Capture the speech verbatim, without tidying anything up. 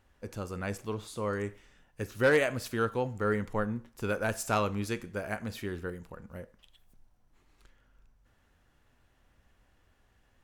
It tells a nice little story. It's very atmospherical, very important to that, that style of music. The atmosphere is very important, right?